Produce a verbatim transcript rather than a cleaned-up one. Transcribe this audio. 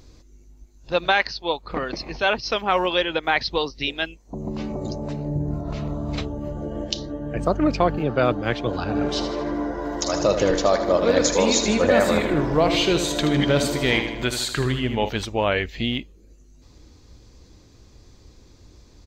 The Maxwell curse, is that somehow related to Maxwell's demon? I thought they were talking about Maxwell Adams. I thought they were talking about well, Maxwell's Even as he rushes to investigate the scream of his wife, he...